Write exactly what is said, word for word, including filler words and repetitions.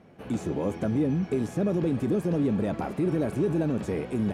Y su voz también, el sábado veintidós de noviembre a partir de las diez de la noche en la